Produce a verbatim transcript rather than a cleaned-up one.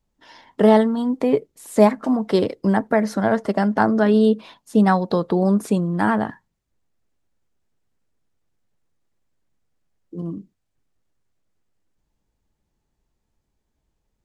realmente sea como que una persona lo esté cantando ahí sin autotune, sin nada. Mm.